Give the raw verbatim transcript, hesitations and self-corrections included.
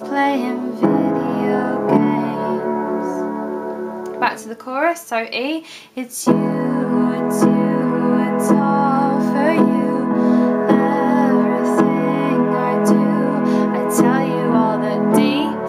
playing video games. Back to the chorus. So E, it's you, it's you, it's all for you. Everything I do, I tell you all. The D,